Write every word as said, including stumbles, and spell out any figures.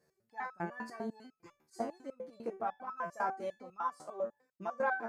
क्या करना चाहिए? शनिदेव की कृपा पाना चाहते हैं तो मांस और मदिरा का